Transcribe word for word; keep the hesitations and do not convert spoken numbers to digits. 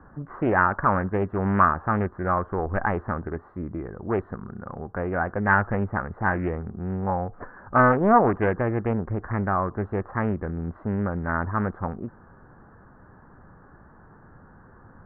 机器啊，看完这一集我马上就知道说我会爱上这个系列了。为什么呢？我可以来跟大家分享一下原因哦。嗯、呃，因为我觉得在这边你可以看到这些参与的明星们啊，他们从一